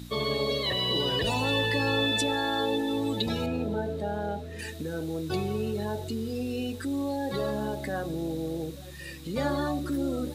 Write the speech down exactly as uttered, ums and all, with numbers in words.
Walau kau jauh di mata, namun di hatiku ada kamu yang ku